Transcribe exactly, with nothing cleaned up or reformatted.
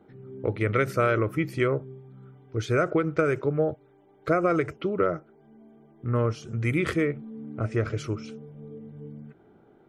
o quien reza el oficio, pues se da cuenta de cómo cada lectura nos dirige hacia Jesús.